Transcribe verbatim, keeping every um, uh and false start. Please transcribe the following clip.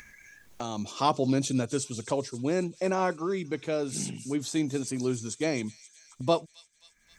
Um, Heupel mentioned that this was a culture win, and I agree because we've seen Tennessee lose this game. But